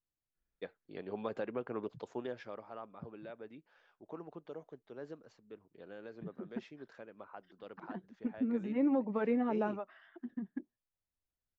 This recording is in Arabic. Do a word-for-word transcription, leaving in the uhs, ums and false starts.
يعني هم تقريبا كانوا بيخطفوني عشان اروح العب معاهم اللعبه دي. وكل ما كنت اروح كنت لازم اسبلهم، يعني انا لازم ابقى ماشي متخانق مع حد، ضارب حد في حاجه، ليه نازلين ليه ليه؟ مجبرين على ليه؟ اللعبة.